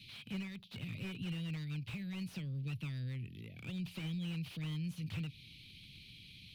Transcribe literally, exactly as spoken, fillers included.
in our, you know, in our own parents or with our own family and friends, and kind of